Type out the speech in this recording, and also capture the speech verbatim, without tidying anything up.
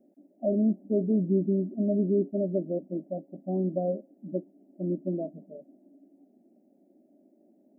Administrative duties and navigation of the vessels are performed by the commissioned officer.